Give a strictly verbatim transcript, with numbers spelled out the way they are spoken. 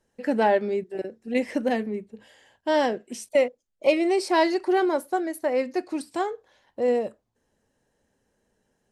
Ne kadar mıydı? Buraya kadar mıydı? Ha işte evine şarjı kuramazsan mesela evde kursan e,